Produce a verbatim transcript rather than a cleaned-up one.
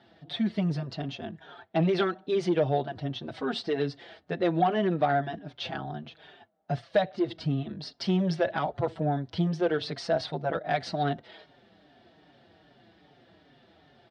two things in tension, and these aren't easy to hold in tension. The first is that they want an environment of challenge, effective teams, teams that outperform, teams that are successful, that are excellent,